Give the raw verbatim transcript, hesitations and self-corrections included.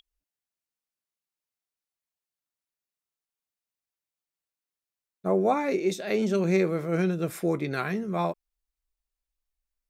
Now, why is Angel here with one hundred forty-nine while